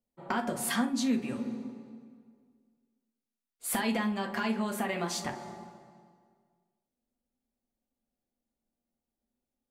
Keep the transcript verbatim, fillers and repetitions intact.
あとさんじゅうびょう。祭壇が解放されました。